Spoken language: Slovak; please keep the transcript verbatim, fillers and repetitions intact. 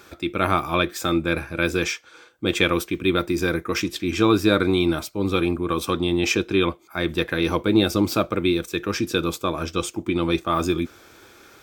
Praha Alexander Rezeš. Mečiarovský privatizér Košických železiarní na sponzoringu rozhodne nešetril. Aj vďaka jeho peniazom sa prvý ef cé Košice dostal až do skupinovej fázy.